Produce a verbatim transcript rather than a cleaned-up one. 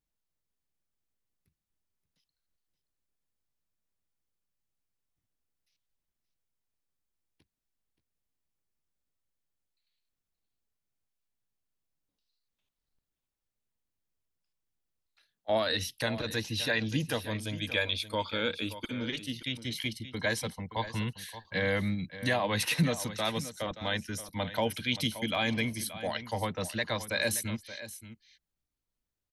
Oh, ich kann tatsächlich ein Lied davon singen, wie gerne ich koche. Ich bin richtig, richtig, richtig begeistert vom Kochen. Ähm, ja, aber ich kenne das total, was du gerade meintest. Man kauft richtig viel ein, denkt sich so, boah, ich koche heute das leckerste Essen.